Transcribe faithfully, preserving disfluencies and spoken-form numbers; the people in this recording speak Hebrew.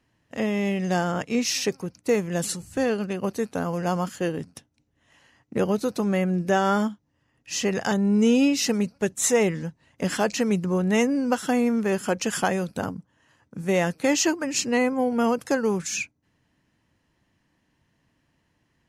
לאיש שכותב, לסופר, לראות את העולם אחרת. לראות אותו מעמדה של אני שמתפצל, אחד שמתבונן בחיים ואחד שחי אותם. והקשר בין שניהם הוא מאוד קלוש.